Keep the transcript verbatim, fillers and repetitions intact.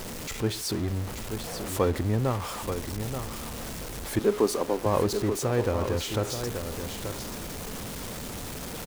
spricht zu ihm, spricht zu ihm, folge mir nach, folge mir nach. Philippus aber war aus Bethsaida, der Stadt,